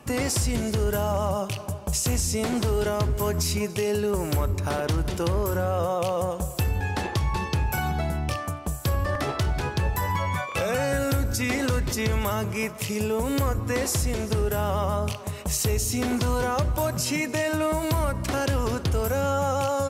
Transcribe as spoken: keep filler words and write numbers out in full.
ते सिंदूर से सिंदूर पोछि देलु मथारु तोर लुचि लुचि मागी थिलु मते सिंदूर से सिंदूर पोछि देलु मथारु तोर।